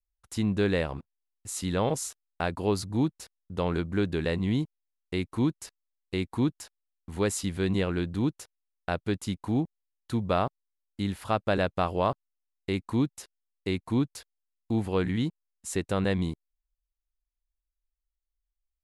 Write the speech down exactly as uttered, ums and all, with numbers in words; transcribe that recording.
Tine de Lerme. Silence, à grosses gouttes, dans le bleu de la nuit. Écoute, écoute, voici venir le doute. À petits coups, tout bas, il frappe à la paroi. Écoute, écoute, ouvre-lui, c'est un ami.